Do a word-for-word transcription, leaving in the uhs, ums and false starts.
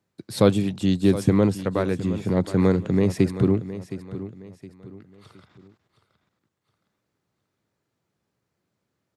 Só de, de dia de semana, você trabalha de final de semana também, seis por um?